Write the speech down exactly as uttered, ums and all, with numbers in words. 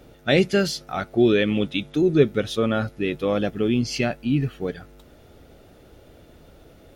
A estas acuden multitud de personas de toda la provincia y de fuera.